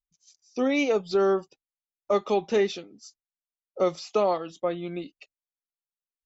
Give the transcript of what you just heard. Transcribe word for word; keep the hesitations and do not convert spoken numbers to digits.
Three observed occultations of stars by Unique.